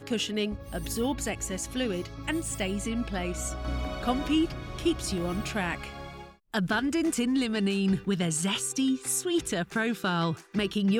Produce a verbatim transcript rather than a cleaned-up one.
cushioning absorbs excess fluid and stays in place. Compeed keeps you on track. Abundant in limonene with a zesty, sweeter profile, making your